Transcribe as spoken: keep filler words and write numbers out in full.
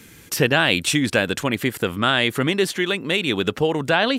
Today, Tuesday the twenty-fifth of May, from Industry Link Media with the Portal Daily,